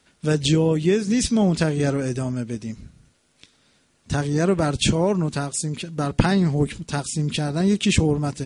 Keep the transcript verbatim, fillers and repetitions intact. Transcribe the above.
و جایز نیست ما اون تقیه رو ادامه بدیم. تقیه رو بر چهار نوع تقسیم بر پنج حکم تقسیم کردن، یکیش حرمته.